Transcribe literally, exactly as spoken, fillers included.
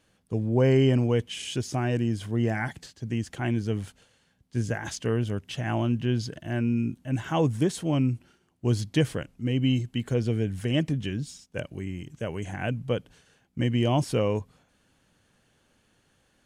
the way in which societies react to these kinds of disasters or challenges, and and how this one was different, maybe because of advantages that we that we had, but maybe also